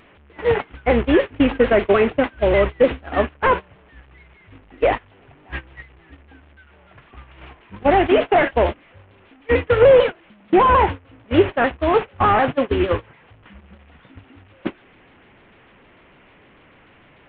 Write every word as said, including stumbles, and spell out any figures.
And these pieces are going to hold the shelves up. Yeah. What are these circles? It's the wheels. Yes, these circles are the wheels.